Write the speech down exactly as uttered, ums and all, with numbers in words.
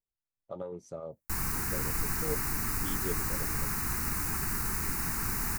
アナウンサーみたいな人と ディージェー みたいな人。